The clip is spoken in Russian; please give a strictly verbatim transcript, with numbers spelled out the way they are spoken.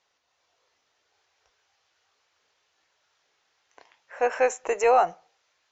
xx стадион